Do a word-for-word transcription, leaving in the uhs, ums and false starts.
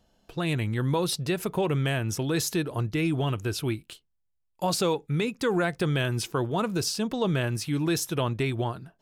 Planning your most difficult amends listed on day one of this week. Also, make direct amends for one of the simple amends you listed on day one.